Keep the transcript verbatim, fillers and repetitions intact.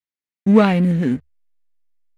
Uegnethed